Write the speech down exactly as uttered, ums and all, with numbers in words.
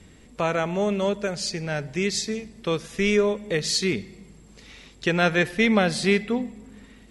παρά μόνο όταν συναντήσει το Θείο Εσύ και να δεθεί μαζί Του